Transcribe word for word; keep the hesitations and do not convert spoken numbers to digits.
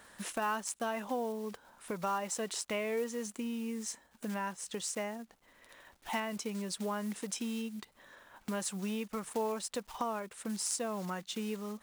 Fast thy hold, for by such stairs as these, the master said, panting as one fatigued, must we perforce depart from so much evil.